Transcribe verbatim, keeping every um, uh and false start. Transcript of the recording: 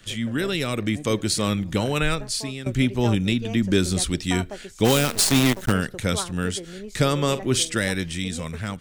You really ought to be focused on going out and seeing people who need to do business with you. Go out and see your current customers. Come up with strategies on how